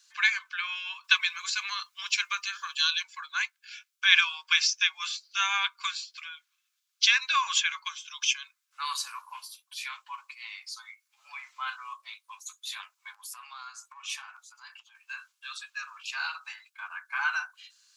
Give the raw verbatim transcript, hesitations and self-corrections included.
Por ejemplo, también me gusta mu- mucho el Battle Royale en Fortnite, pero pues ¿te gusta construyendo o cero construction? No, cero construcción porque soy muy malo en construcción. Me gusta más rushar. Ustedes saben que soy de- yo soy de rushar, del cara a cara.